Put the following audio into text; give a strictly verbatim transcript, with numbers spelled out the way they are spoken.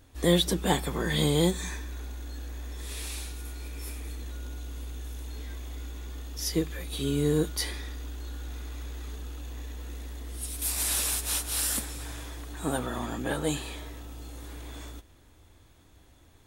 There's the back of her head. Super cute. I love her on her belly.